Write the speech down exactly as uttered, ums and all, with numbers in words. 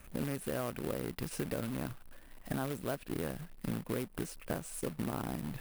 Then they sailed away to Sidonia, and I was left here in great distress of mind.